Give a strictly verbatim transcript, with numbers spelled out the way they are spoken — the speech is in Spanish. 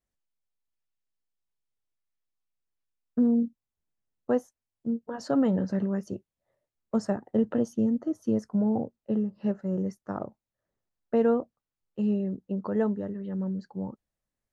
Mm, pues, más o menos algo así. O sea, el presidente sí es como el jefe del estado, pero eh, en Colombia lo llamamos como